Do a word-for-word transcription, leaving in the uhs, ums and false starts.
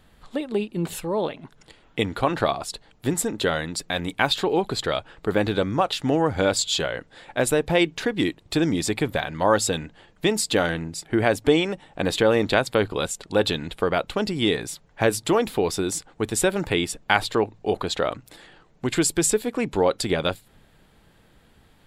completely enthralling. In contrast, Vincent Jones and the Astral Orchestra presented a much more rehearsed show, as they paid tribute to the music of Van Morrison. Vince Jones, who has been an Australian jazz vocalist legend for about twenty years, has joined forces with the seven-piece Astral Orchestra, which was specifically brought together